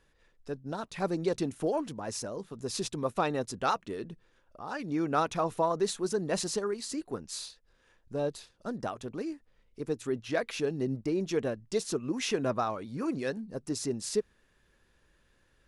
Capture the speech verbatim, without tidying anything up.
that not having yet informed myself of the system of finance adopted, I knew not how far this was a necessary sequence, that, undoubtedly, if its rejection endangered a dissolution of our union at this insipid